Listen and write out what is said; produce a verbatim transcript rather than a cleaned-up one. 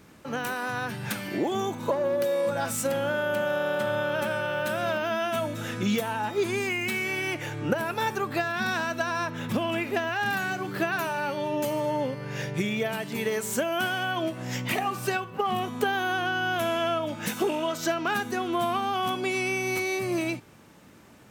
O coração, e aí na madrugada vou ligar o carro e a direção é o seu portão. Vou chamar teu nome.